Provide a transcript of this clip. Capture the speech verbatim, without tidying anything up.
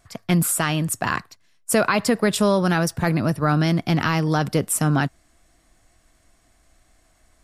and science-backed. So I took Ritual when I was pregnant with Roman, and I loved it so much.